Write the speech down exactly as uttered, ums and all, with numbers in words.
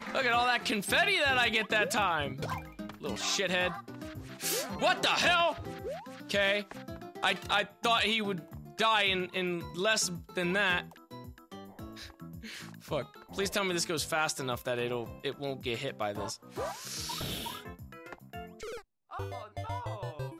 Look at all that confetti that I get that time. Little shithead. What the hell? Okay. I, I thought he would die in, in less than that. Fuck. Please tell me this goes fast enough that it'll it won't get hit by this. Oh no!